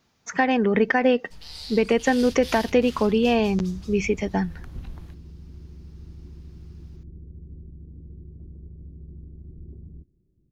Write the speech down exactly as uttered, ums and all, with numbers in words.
Gatazkaren lurrikarek betetzen dute tarterik horien bizitzetan.